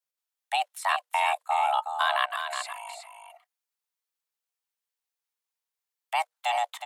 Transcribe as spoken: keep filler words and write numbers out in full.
Pizza puukolla ananakseen. Pettynyt